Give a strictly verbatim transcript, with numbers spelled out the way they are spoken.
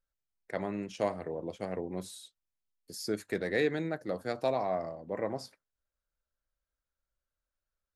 كمان شهر ولا شهر ونص في الصيف كده، جاي منك لو فيها طلعة برا مصر؟